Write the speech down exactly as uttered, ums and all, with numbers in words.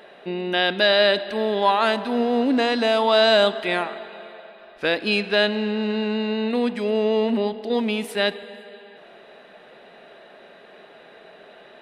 إنما توعدون لواقع فإذا النجوم طمست